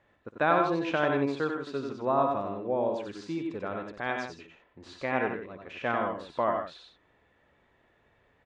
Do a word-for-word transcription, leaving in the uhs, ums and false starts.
The thousand shining surfaces of lava on the walls received it on its passage and scattered it like a shower of sparks.